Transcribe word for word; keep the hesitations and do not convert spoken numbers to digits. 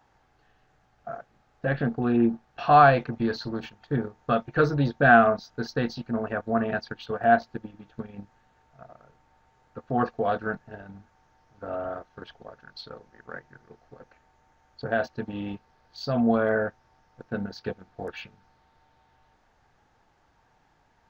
Uh, technically, pi could be a solution too, but because of these bounds, this states you can only have one answer, so it has to be between uh, the fourth quadrant and the first quadrant. So let me write here real quick. So it has to be somewhere within this given portion.